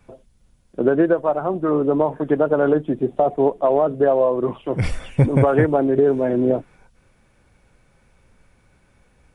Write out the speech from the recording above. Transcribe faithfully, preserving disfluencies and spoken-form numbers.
د دې لپاره هم جوړ زما خو کې دا کله چې تاسو आवाज بیا واورو نو باغې باندې ډیر مهمه